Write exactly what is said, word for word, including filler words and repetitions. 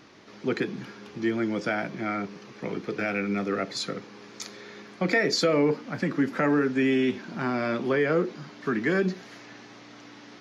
look at dealing with that. Uh, I'll probably put that in another episode. Okay, so I think we've covered the uh, layout pretty good.